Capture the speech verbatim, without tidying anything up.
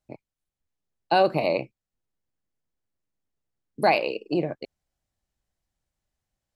Okay. Right. You know,